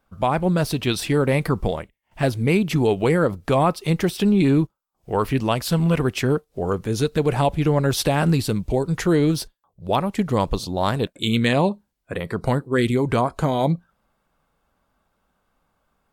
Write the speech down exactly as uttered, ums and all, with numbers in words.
Bible Messages here at Anchor Point has made you aware of God's interest in you, or if you'd like some literature or a visit that would help you to understand these important truths, why don't you drop us a line at email at anchor point radio dot com